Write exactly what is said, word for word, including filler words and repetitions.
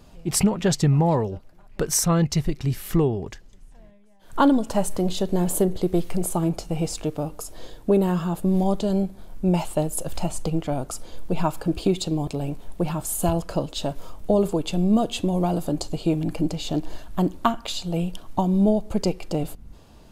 It's not just immoral, but scientifically flawed. Animal testing should now simply be consigned to the history books. We now have modern methods of testing drugs. We have computer modelling, we have cell culture, all of which are much more relevant to the human condition and actually are more predictive.